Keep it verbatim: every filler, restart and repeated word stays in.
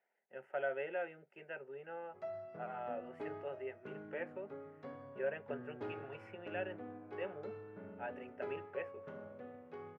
En Falabella vi un kit de Arduino a doscientos diez mil pesos y ahora encontré un kit muy similar en Temu a treinta mil pesos.